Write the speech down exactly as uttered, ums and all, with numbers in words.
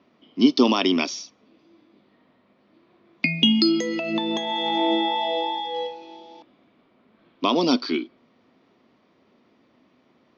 に止まります。まもなく